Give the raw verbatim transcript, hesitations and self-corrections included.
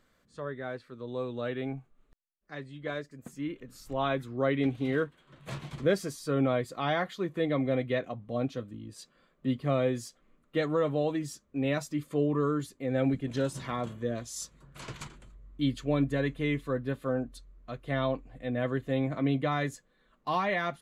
Sorry guys for the low lighting. As you guys can see, it slides right in here. This is so nice. I actually think I'm gonna get a bunch of these because get rid of all these nasty folders and then we can just have this. Each one dedicated for a different account and everything. I mean, guys, I absolutely